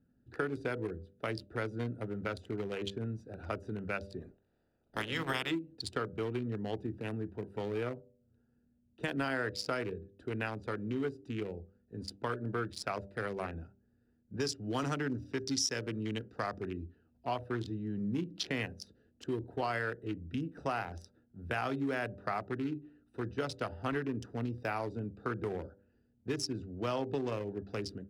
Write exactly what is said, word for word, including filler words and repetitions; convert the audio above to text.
Curtis Edwards, Vice President of Investor Relations at Hudson Investing. Are you ready to start building your multifamily portfolio? Kent and I are excited to announce our newest deal in Spartanburg, South Carolina. This one hundred fifty-seven unit property offers a unique chance to acquire a B-class value-add property for just one hundred twenty thousand dollars per door. This is well below replacement